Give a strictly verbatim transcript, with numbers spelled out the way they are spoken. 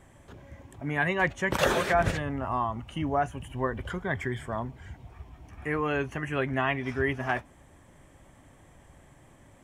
I mean, I think I checked the forecast in um, Key West, which is where the coconut tree's from. It was temperature like ninety degrees and had